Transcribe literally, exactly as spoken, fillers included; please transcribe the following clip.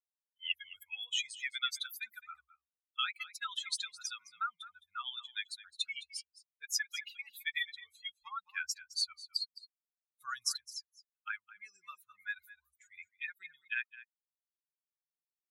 Even with all she's given us to think about, I can tell she still has a mountain of knowledge and expertise that simply can't fit into a few podcast episodes. For instance, I really love her metaphor of treating every new act